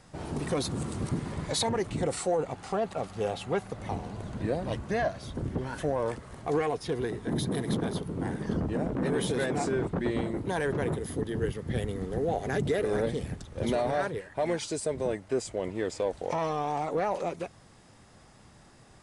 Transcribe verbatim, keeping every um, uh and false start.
Because if somebody could afford a print of this with the poem, yeah. like this, right. for a relatively ex inexpensive amount. Yeah, inexpensive not, being... Not everybody could afford the original painting on their wall, and I get it, right. I can't. That's and now how, here. how much does something like this one here sell for? Uh, well, uh,